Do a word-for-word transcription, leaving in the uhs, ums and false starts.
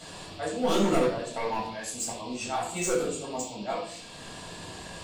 Faz um ano, na verdade, que ela não aparece no salão, já fiz a transformação dela.